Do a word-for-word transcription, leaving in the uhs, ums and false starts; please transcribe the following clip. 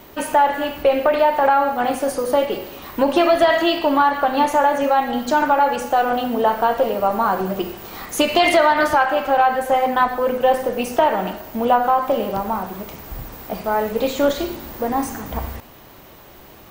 વિસ્તારથી પેમ્પડિયા તળાવ ગણેશ સોસાયટી મુખ્ય બજારથી કુમાર કન્યાશાળા જેવા નીચાણવાળા વિસ્તારોની મુલાકાત લેવામાં આવી હતી। સિત્તેર જવાનો સાથે થરાદ શહેરના પૂરગ્રસ્ત વિસ્તારોની મુલાકાત લેવામાં આવી હતી। અહેવાલ ગિરીશ જોશી, બનાસકાંઠા।